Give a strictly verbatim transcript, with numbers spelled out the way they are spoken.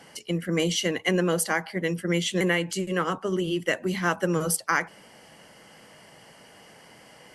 information and the most accurate information. And I do not believe that we have the most accurate